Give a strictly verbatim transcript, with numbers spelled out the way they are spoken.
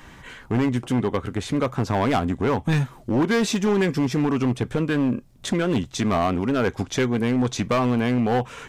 은행 집중도가 그렇게 심각한 상황이 아니고요. 네. 오 대 시중은행 중심으로 좀 재편된 측면은 있지만 우리나라의 국책은행, 뭐 지방은행, 뭐